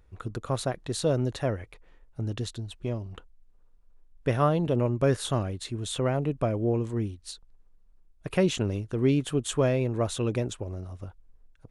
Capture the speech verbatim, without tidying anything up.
could the Cossack discern the Terek and the distance beyond. Behind and on both sides he was surrounded by a wall of reeds. Occasionally the reeds would sway and rustle against one another, a